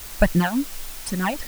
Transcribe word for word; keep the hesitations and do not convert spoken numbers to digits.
But now, tonight,